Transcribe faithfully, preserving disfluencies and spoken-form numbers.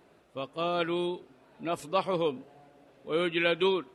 فقالوا نفضحهم ويجلدون